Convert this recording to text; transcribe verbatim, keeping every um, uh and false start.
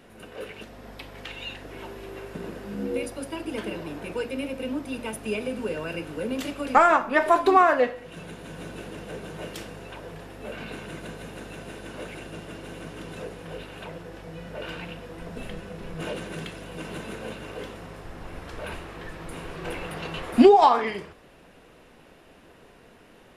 Per spostarti lateralmente puoi tenere premuti i tasti L due o R due mentre corri. Ah, mi ha fatto male! Muori!